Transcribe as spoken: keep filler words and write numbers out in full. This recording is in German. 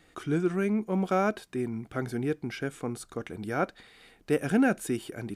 Clythering um Rat, den pensionierten Chef von Scotland Yard. Der erinnert sich an die